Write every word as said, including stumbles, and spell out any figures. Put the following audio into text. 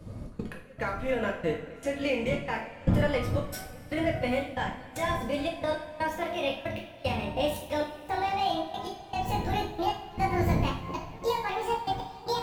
काफी अनाथ थे, इसलिए इंडिया कल्चरल एक्सपो में पहलता पचास बिलियन डॉलर ट्रांसफर के रिकॉर्ड किया है। इस समय में इंडिया की सबसे थोड़ी दुनिया हो सकता है।